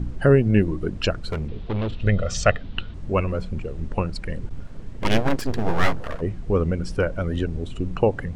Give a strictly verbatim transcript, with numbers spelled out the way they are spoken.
Harry knew that Jackson would not linger a second when a messenger reported his game. He went into the round party where the minister and the general stood talking.